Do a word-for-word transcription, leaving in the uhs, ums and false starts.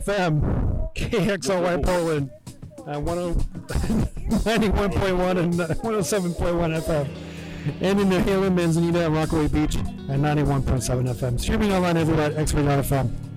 F M, K X L Y Portland, uh, ninety-one point one and one oh seven point one F M, and in New Haven, Manzanita, and Rockaway Beach at ninety-one point seven F M. Streaming online everywhere at X Radio F M.